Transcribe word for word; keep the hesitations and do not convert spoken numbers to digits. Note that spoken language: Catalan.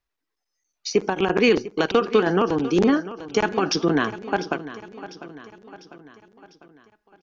Si per l'abril la tórtora no rondina, ja pots donar per perdut.